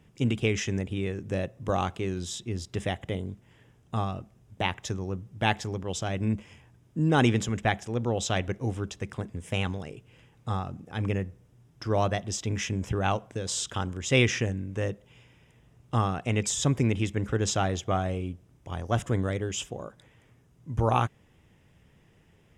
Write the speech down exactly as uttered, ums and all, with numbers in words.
indication that he that Brock is is defecting uh, back to the back to the liberal side, and not even so much back to the liberal side, but over to the Clinton family. Uh, I'm going to draw that distinction throughout this conversation. That, uh, and it's something that he's been criticized by by left-wing writers for. Brock